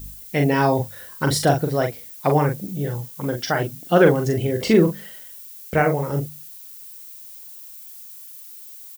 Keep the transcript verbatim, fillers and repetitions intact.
And now I'm stuck with like, I want to, you know, I'm going to try other ones in here too, but I don't want to un-